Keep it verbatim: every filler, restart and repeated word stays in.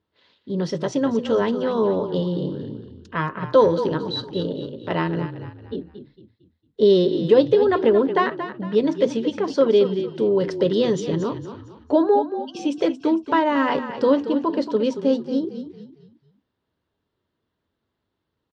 y nos está haciendo mucho daño eh, a, a todos, digamos, eh, para... y- eh, yo ahí tengo una pregunta bien específica sobre el- tu experiencia, ¿no? ¿Cómo hiciste tú para todo el tiempo que estuviste allí?